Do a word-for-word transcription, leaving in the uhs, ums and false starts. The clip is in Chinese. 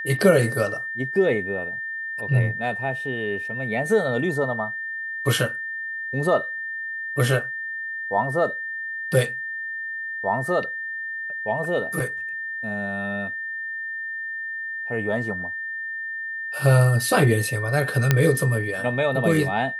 一个一个的，一个一个的。OK，嗯，那它是什么颜色呢？绿色的吗？不是，红色的、不是，黄色的、对黄色的、黄色的。对，嗯、它是圆形吗？呃，算圆形吧，但是可能没有这么圆，那没有那不过一么圆。